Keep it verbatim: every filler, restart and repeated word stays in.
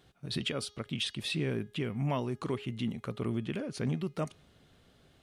Сейчас практически все те малые крохи денег, которые выделяются, они идут там